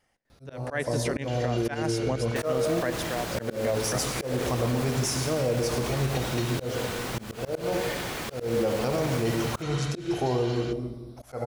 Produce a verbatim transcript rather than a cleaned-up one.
The price is starting to drop fast. Once those price drops, everything else drops. Il fallait prendre la mauvaise décision et aller se retourner contre le village. Il a vraiment tout prémédité pour, pour faire